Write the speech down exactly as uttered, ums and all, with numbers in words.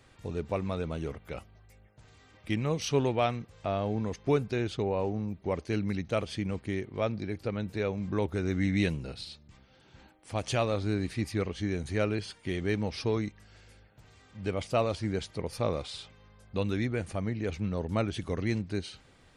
o de Palma de Mallorca, que no solo van a unos puentes o a un cuartel militar, sino que van directamente a un bloque de viviendas, fachadas de edificios residenciales que vemos hoy devastadas y destrozadas, donde viven familias normales y corrientes